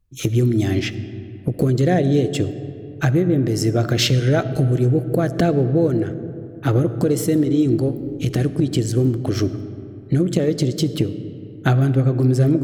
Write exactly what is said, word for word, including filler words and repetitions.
eby'omu nyanja. Okwongyera ahari ekyo, abebembezi bakasherura oburyo bw'okukwata abo boona abarikukoresa emiringo etarikwikizibwa omu kujuba. N'obu kyaba kiri kityo, abantu bakagumizamu